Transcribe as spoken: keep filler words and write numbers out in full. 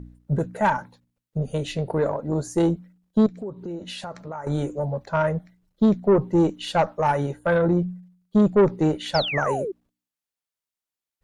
The cat. In Haitian Creole, you will say ki kote chat la ye. One more time. Ki kote chat la ye. Finally, ki kote chat la ye.